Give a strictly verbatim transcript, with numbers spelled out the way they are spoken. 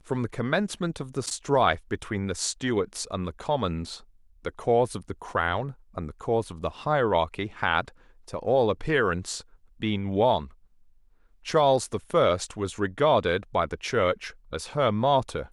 From the commencement of the strife between the Stuarts and the Commons, the cause of the Crown and the cause of the hierarchy had, to all appearance, been one. Charles the First was regarded by the Church as her martyr.